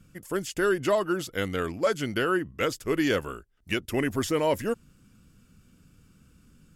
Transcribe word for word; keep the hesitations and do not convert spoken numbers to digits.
French Terry joggers and their legendary best hoodie ever. Get twenty percent off your